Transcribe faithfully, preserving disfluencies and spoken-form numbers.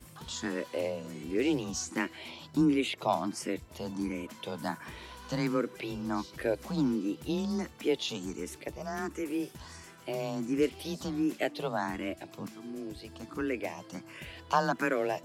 cioè è violinista, English Concert diretto da Trevor Pinnock. Quindi il piacere, scatenatevi, eh, divertitevi a trovare appunto musiche collegate alla parola